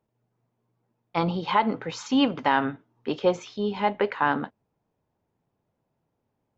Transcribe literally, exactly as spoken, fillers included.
and he hadn't perceived them because he had become